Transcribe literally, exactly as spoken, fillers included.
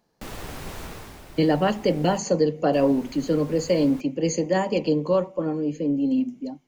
Nella parte bassa del paraurti sono presenti prese d'aria che incorporano i fendinebbia.